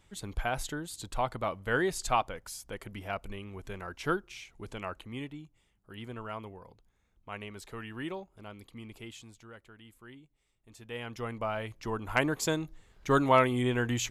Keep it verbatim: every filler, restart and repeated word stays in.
and pastors to talk about various topics that could be happening within our church, within our community, or even around the world. My name is Cody Riedel, and I'm the Communications Director at eFree, and today I'm joined by Jordan Heinrichsen. Jordan, why don't you introduce